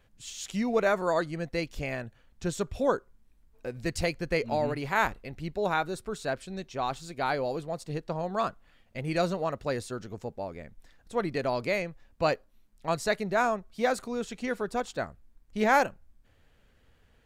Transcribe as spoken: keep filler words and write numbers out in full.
skew whatever argument they can to support the take that they mm-hmm. already had. And people have this perception that Josh is a guy who always wants to hit the home run, and he doesn't want to play a surgical football game. That's what he did all game. But on second down, he has Khalil Shakir for a touchdown. He had him.